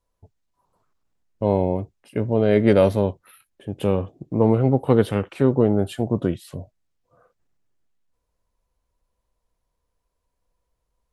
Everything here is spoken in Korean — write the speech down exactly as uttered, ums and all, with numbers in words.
어, 이번에 아기 나서 진짜 너무 행복하게 잘 키우고 있는 친구도 있어.